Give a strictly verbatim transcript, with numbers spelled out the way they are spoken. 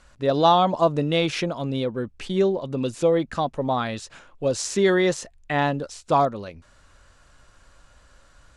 The alarm of the nation on the repeal of the Missouri Compromise was serious and startling.